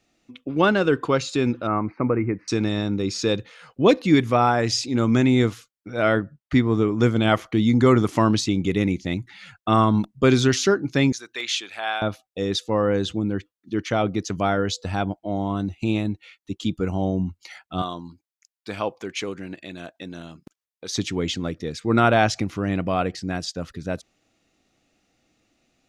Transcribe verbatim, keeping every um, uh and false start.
One other question, um, somebody had sent in, they said, "What do you advise?" You know, many of our people that live in Africa, you can go to the pharmacy and get anything. Um, but is there certain things that they should have as far as when their their child gets a virus to have on hand to keep at home, um, to help their children in a in a, a situation like this? We're not asking for antibiotics and that stuff because that's